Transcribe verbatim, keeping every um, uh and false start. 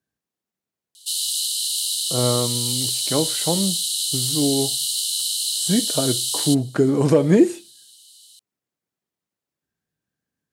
Ähm, ich glaube schon so Südhalbkugel, oder nicht?